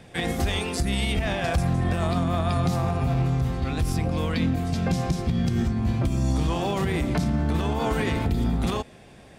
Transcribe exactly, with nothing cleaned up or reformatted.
Things he has done. Let's sing glory. Glory, glory, glory.